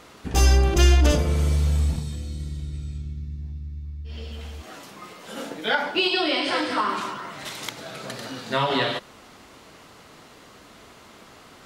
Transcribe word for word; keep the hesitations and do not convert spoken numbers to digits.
运动员上场。然后也。